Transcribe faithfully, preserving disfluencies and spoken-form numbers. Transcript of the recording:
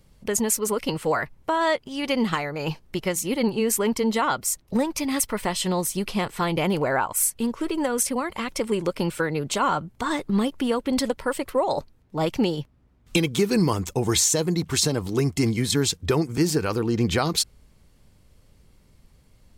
business was looking for. But you didn't hire me because you didn't use LinkedIn Jobs. LinkedIn has professionals you can't find anywhere else, including those who aren't actively looking for a new job, but might be open to the perfect role, like me. In a given month, over seventy percent of LinkedIn users don't visit other leading job sites.